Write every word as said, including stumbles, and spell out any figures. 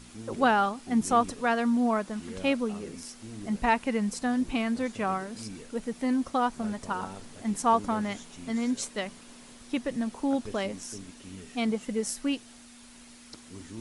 but well, and salt it rather more than for table use, and pack it in stone pans or jars, with a thin cloth on the top, and salt on it, an inch thick. Keep it in a cool place, and if it is sweet